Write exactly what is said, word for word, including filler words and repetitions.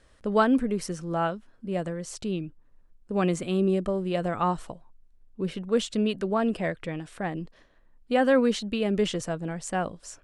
The one produces love, the other esteem. The one is amiable, the other awful. We should wish to meet the one character in a friend, the other we should be ambitious of in ourselves.